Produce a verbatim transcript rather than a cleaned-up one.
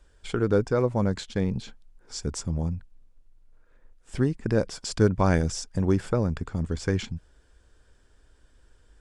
"Sure, that telephone exchange," said someone. Three cadets stood by us, and we fell into conversation.